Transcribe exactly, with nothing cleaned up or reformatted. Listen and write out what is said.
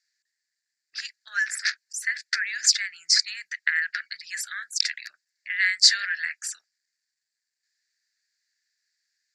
He also self-produced and engineered the album at his own studio, Rancho Relaxo.